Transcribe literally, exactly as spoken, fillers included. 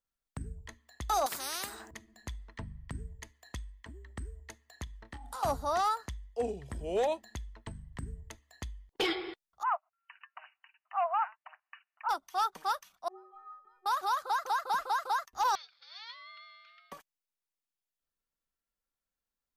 Oho! Oho!